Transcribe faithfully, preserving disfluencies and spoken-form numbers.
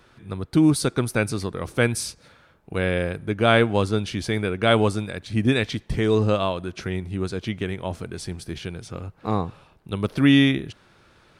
Number two, circumstances of the offense, where the guy wasn't, she's saying that the guy wasn't, actually, he didn't actually tail her out of the train. He was actually getting off at the same station as her. Uh. Number three,